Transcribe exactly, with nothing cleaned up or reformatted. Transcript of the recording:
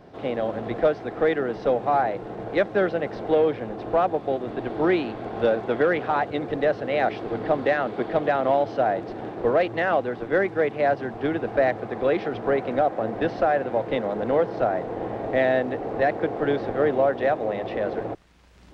volcano, and because the crater is so high, if there's an explosion, it's probable that the debris, the, the very hot incandescent ash that would come down, could come down all sides. But right now, there's a very great hazard due to the fact that the glacier is breaking up on this side of the volcano, on the north side, and that could produce a very large avalanche hazard.